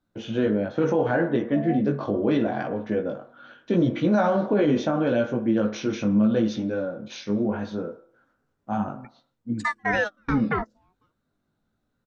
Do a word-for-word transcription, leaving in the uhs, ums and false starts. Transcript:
是这个呀，所以说我还是得根据你的口味来，我觉得，就你平常会相对来说比较吃什么类型的食物，还是啊饮食？嗯